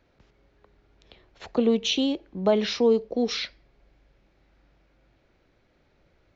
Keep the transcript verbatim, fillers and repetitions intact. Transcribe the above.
включи большой куш